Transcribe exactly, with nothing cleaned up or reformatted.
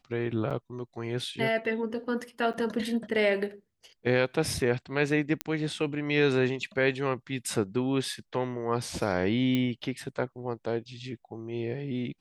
pra ele lá, como eu conheço já. É, pergunta quanto que tá o tempo de entrega. É, tá certo. Mas aí depois de sobremesa, a gente pede uma pizza doce, toma um açaí. O que que você tá com vontade de comer aí?